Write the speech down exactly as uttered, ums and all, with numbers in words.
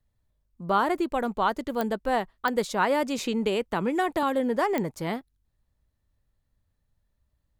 பாரதி படம் பாத்துட்டு வந்தப்ப, அந்த ஷாயாஜி ஷிண்டே தமிழ்நாட்டு ஆளுன்னு தான் நெனச்சேன்.